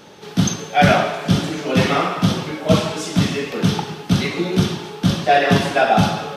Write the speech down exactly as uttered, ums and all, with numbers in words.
Alors, toujours les mains le plus proche possible des épaules. Les coudes calés en dessous de la barre.